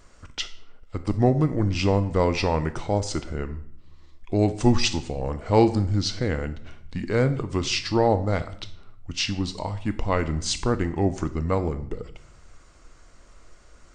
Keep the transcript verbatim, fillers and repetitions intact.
At the moment when Jean Valjean accosted him, old Fauchelevent held in his hand the end of a straw mat which he was occupied in spreading over the melon bed.